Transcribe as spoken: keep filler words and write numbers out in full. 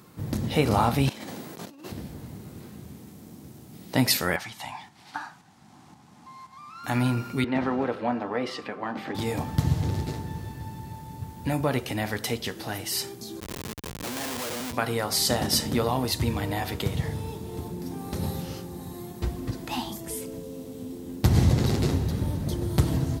Hey, Lavi. Thanks for everything. I mean, we never would have won the race if it weren't for you. Nobody can ever take your place. No matter what anybody else says, you'll always be my navigator.